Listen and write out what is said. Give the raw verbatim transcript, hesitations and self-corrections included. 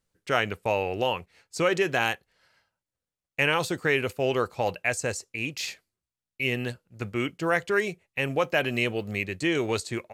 trying to follow along. So I did that. And I also created a folder called S S H in the boot directory. And what that enabled me to do was to